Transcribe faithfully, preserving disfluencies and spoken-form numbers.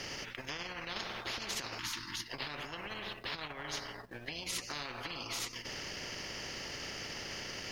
They are not peace officers and have limited powers vis-a-vis